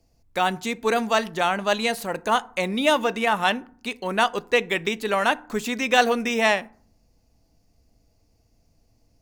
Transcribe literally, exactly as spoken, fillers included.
ਕਾਂਚੀਪੁਰਮ ਵੱਲ ਜਾਣ ਵਾਲੀਆਂ ਸੜਕਾਂ ਇੰਨੀਆਂ ਵਧੀਆ ਹਨ ਕਿ ਉਨ੍ਹਾਂ ਉੱਤੇ ਗੱਡੀ ਚਲਾਉਣਾ ਖੁਸ਼ੀ ਦੀ ਗੱਲ ਹੁੰਦੀ ਹੈ।